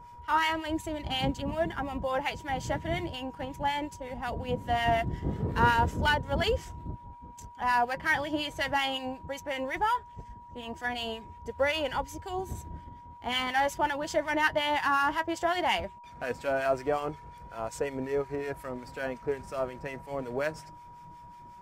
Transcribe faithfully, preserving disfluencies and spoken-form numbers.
Hi, I'm Wing Seaman Anne Jimwood. I'm on board H M A S Shepparton in Queensland to help with the uh, flood relief. Uh, we're currently here surveying Brisbane River, looking for any debris and obstacles. And I just want to wish everyone out there uh, Happy Australia Day. Hey Australia, how's it going? Uh, Seaman Neil here from Australian Clearance Diving Team four in the West.